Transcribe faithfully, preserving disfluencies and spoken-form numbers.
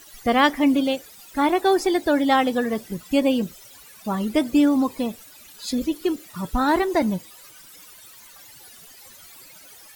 ഉത്തരാഖണ്ഡിലെ കരകൗശല തൊഴിലാളികളുടെ കൃത്യതയും വൈദഗ്ധ്യവുമൊക്കെ ശരിക്കും അപാരം തന്നെ.